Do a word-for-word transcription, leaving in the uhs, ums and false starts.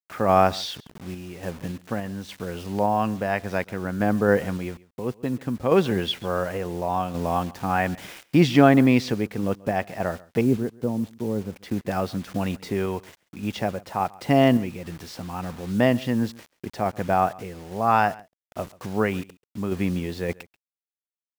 Cross. We have been friends for as long back as I can remember, and we've both been composers for a long, long time. He's joining me so we can look back at our favorite film scores of two thousand twenty-two. We each have a top ten. We get into some honorable mentions. We talk about a lot of great movie music.